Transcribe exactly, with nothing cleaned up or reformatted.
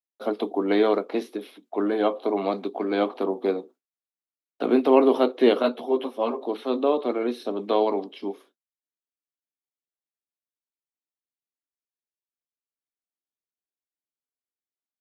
دخلت الكلية وركزت في الكلية أكتر ومواد الكلية أكتر وكده. طب أنت برضو خدت خدت خطوة في حوار الكورسات دوت ولا لسه بتدور وبتشوف؟